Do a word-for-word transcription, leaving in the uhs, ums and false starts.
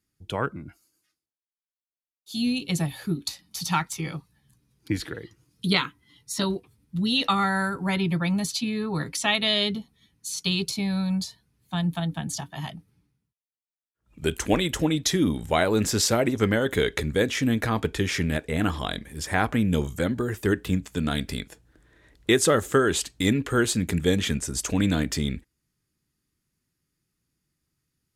Darton. He is a hoot to talk to. He's great. Yeah. So we are ready to bring this to you. We're excited. Stay tuned. Fun, fun, fun stuff ahead. The twenty twenty-two Violin Society of America Convention and Competition at Anaheim is happening November thirteenth to the nineteenth. It's our first in-person convention since twenty nineteen.